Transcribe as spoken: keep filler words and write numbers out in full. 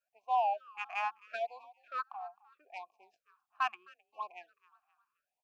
Dissolve and add powdered charcoal, two ounces, honey, one ounce.